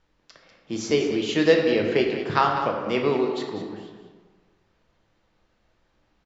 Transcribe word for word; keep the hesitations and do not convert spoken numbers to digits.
He said we shouldn't be afraid to come from neighbourhood schools.